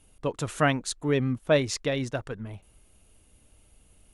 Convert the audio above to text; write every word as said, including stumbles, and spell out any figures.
Doctor Frank's grim face gazed up at me.